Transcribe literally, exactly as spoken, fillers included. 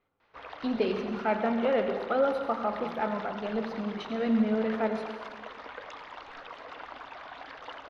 იდეის მხარდამჭერები ყველა სხვა ხალხის წარმომადგენლებს მიიჩნევენ მეორეხარისხოვან.